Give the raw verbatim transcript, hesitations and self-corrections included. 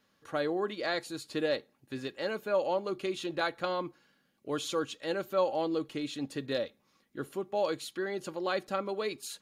priority access today. Visit N F L on location dot com or search N F L On Location today. Your football experience of a lifetime awaits.